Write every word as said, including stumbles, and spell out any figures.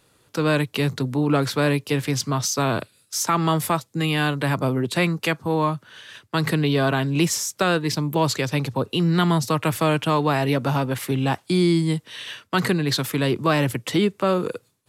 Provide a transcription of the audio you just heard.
Verket och Bolagsverket. Det finns massa sammanfattningar. Det här behöver du tänka på. Man kunde göra en lista. Liksom, vad ska jag tänka på innan man startar företag? Vad är det jag behöver fylla i? Man kunde liksom fylla i. Vad är det för typ av